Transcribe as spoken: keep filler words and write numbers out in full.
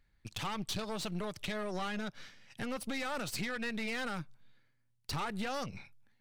Thom Tillis of North Carolina, and let's be honest, here in Indiana, Todd Young.